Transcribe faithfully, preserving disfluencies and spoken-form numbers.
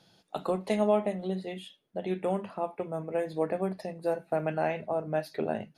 A good thing about English is that you don't have to memorize whatever things are feminine or masculine.